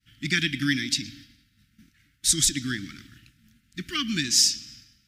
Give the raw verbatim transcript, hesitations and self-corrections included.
You got a degree in I T, associate degree or whatever. The problem is,